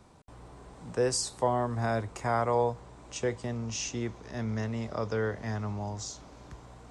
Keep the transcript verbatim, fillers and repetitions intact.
This farm had cattle, chickens, sheep and many other animals.